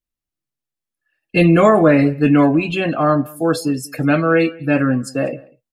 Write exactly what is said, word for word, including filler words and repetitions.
In Norway, the Norwegian Armed Forces commemorate Veterans Day.